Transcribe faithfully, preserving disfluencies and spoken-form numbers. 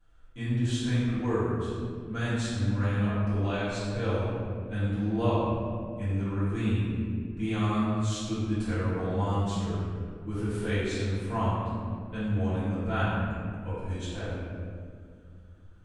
In distinct words, Manston ran up the last hill, and lo! in the ravine beyond stood the terrible monster, with a face in front and one in the back of his head.